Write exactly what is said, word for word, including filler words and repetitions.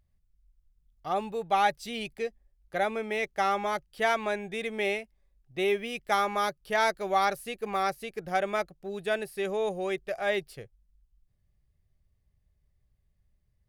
अम्बुबाचीक क्रममे कामाख्या मन्दिरमे देवी कामाख्याक वार्षिक मासिक धर्मक पूजन सेहो होइत अछि।